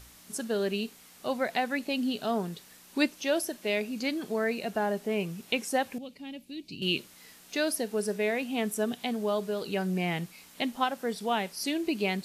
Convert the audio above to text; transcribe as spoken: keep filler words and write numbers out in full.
responsibility over everything he owned. With Joseph there, he didn't worry about a thing, except what kind of food to eat. Joseph was a very handsome and well-built young man, and Potiphar's wife soon began